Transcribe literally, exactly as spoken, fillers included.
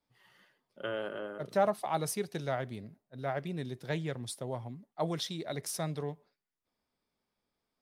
أه بتعرف على سيرة اللاعبين اللاعبين اللي تغير مستواهم، أول شيء ألكساندرو